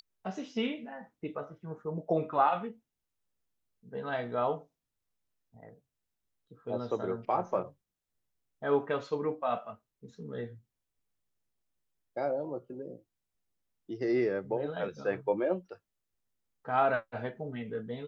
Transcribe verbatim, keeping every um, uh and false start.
Assisti, né? Tipo, assisti um filme Conclave, bem legal. É, que foi é sobre o Papa? É o que é sobre o Papa, isso mesmo. Caramba, que legal. E aí, é bom, bem cara? Legal. Você recomenda? Cara, recomendo, é bem